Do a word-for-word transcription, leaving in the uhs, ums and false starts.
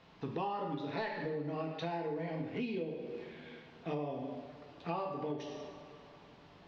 The bottoms, the hackamore knot tied around the heel uh, of the bolster.